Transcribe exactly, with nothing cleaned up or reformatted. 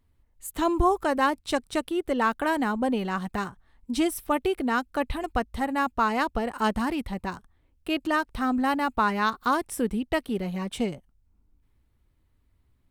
સ્તંભો કદાચ ચકચકિત લાકડાના બનેલા હતા, જે સ્ફટિકના કઠણ પથ્થરના પાયા પર આધારિત હતા, કેટલાક થાંભલાના પાયા આજ સુધી ટકી રહ્યા છે.